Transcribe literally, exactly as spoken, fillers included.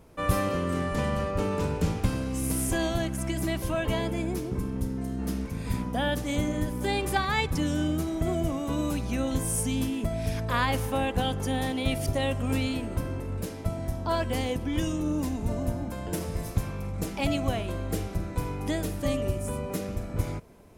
So excuse me for forgetting the things I do. You'll see I've forgotten if they're green or they're blue. Anyway, the thing is,